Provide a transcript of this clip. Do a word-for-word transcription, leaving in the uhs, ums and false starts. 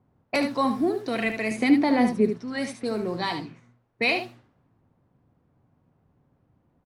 El conjunto representa las virtudes teologales: fe,